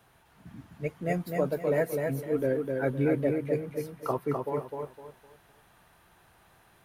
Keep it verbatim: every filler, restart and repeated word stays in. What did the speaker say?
Nicknames for the class included "Ugly Ducklings", "Coffee Pot".